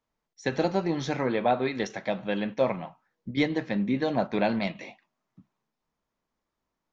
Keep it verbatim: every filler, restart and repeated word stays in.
Se trata de un cerro elevado y destacado del entorno, bien defendido naturalmente.